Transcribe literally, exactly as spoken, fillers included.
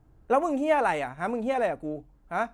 แล้วมึงเหี้ยอะไรอ่ะฮะมึงเหี้ยอะไรอ่ะกูฮะ